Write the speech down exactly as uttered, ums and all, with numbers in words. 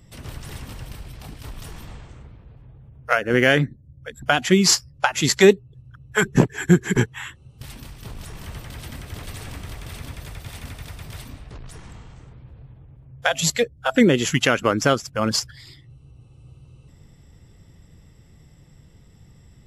Right, there we go. Wait for batteries. Batteries good. Batteries good. I think they just recharge by themselves, to be honest.